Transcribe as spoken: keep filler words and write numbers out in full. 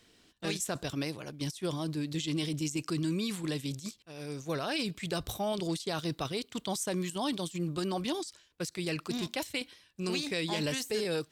Oui. Ça permet, voilà, bien sûr, hein, de, de générer des économies, vous l'avez dit. Euh, voilà, et puis d'apprendre aussi à réparer tout en s'amusant et dans une bonne ambiance, parce qu'il y a le côté mmh. café. Donc, oui, euh, il y a l'aspect euh,